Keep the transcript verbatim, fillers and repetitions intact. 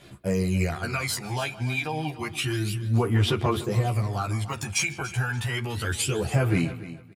a, a nice light needle, which is what you're supposed to have in a lot of these, but the cheaper turntables are so heavy